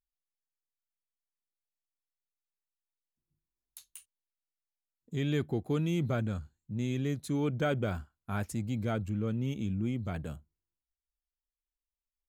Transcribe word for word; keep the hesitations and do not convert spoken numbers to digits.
Ilé Kòkó ní Ìbàdàn ni ilé tí ó dàgbà àti gíga jùlọ ní ìlú Ìbàdàn.